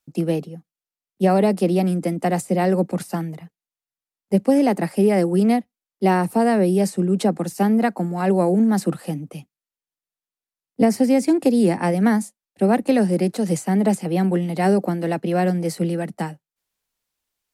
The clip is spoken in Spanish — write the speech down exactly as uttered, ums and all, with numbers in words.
Tiberio, y ahora querían intentar hacer algo por Sandra. Después de la tragedia de Winner, la Afada veía su lucha por Sandra como algo aún más urgente. La asociación quería, además, probar que los derechos de Sandra se habían vulnerado cuando la privaron de su libertad.